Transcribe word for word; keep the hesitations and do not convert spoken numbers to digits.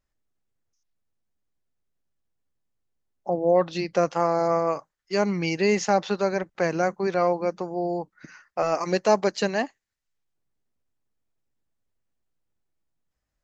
Award जीता था? यार मेरे हिसाब से तो अगर पहला कोई रहा होगा तो वो अ, अमिताभ बच्चन है।